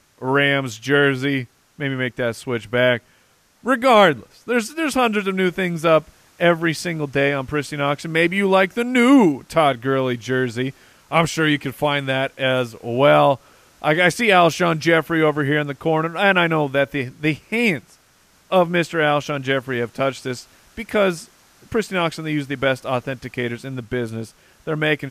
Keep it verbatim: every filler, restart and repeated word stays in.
Rams jersey. Maybe make that switch back. Regardless, there's there's hundreds of new things up every single day on Pristine Auction. Maybe you like the new Todd Gurley jersey. I'm sure you can find that as well. I, I see Alshon Jeffrey over here in the corner, and I know that the, the hands of Mister Alshon Jeffrey have touched this because Pristine Auction, they use the best authenticators in the business. They're making